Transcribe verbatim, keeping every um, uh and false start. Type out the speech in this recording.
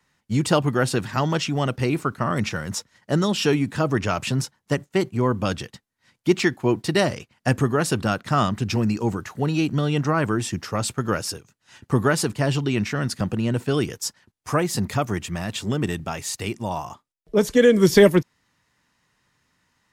You tell Progressive how much you want to pay for car insurance, and they'll show you coverage options that fit your budget. Get your quote today at Progressive dot com to join the over twenty-eight million drivers who trust Progressive. Progressive Casualty Insurance Company and Affiliates. Price and coverage match limited by state law. Let's get into the San Francisco.